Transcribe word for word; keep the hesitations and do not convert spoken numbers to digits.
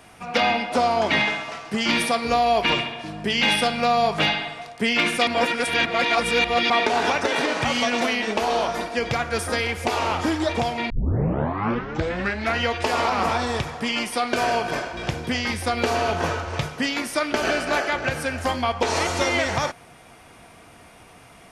Downtown, peace and love, peace and love, peace and love. Listen like a zipper, mama. But if you deal with war, you got to stay far. Come, come in your car. Peace and love, peace and love, peace and love is like a blessing from above.